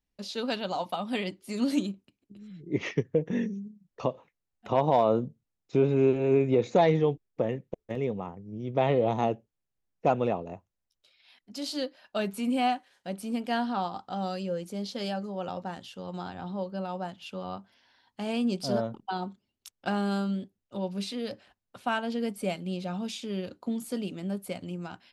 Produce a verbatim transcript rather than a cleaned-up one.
是或者老板或者经理。讨讨好就是也算一种本本领吧，你一般人还干不了嘞。就是我今天我今天刚好呃有一件事要跟我老板说嘛，然后我跟老板说，哎，你知道嗯吗？嗯，我不是发了这个简历，然后是公司里面的简历嘛，